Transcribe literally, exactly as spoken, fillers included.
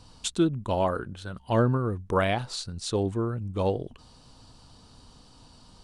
stood guards in armor of brass and silver and gold.